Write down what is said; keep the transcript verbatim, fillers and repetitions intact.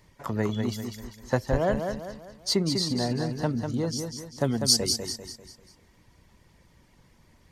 Taqbaylit tatrart d tin yesnernan tamedyazt tamensayti.